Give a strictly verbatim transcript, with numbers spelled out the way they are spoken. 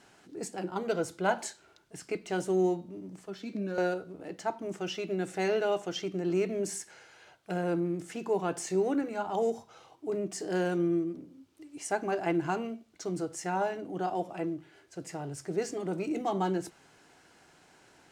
ist ein anderes Blatt. Es gibt ja so verschiedene Etappen, verschiedene Felder, verschiedene Lebensfigurationen ähm, ja auch. Und ähm, ich sage mal, ein Hang zum Sozialen oder auch ein soziales Gewissen oder wie immer man es